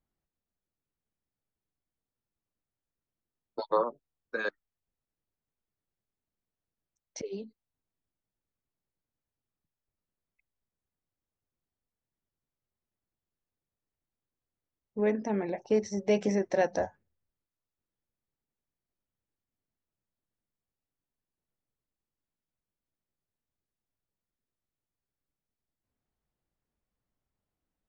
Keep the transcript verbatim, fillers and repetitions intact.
Ajá. Eh, Sí. Cuéntamela, ¿qué, de qué se trata?